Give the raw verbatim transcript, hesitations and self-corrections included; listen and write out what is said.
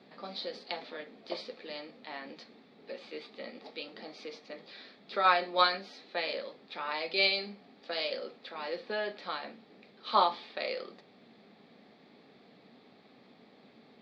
conscious effort, discipline, and persistence, being consistent. Tried once, failed. Try again, failed. Try the third time, half failed.